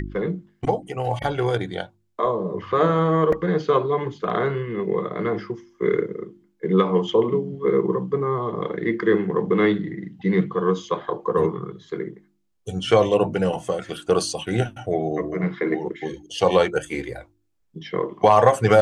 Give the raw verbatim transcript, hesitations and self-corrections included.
فاهم؟ ممكن هو حل وارد يعني. اه، فربنا يسأل، الله المستعان، وانا اشوف آه، اللي هوصل له، و- وربنا يكرم، وربنا يديني القرار الصح والقرار السليم. ان شاء الله ربنا يوفقك للاختيار الصحيح و... ربنا يخليك و... يا باشا. وان شاء الله يبقى خير يعني. ان شاء الله. وعرفني بقى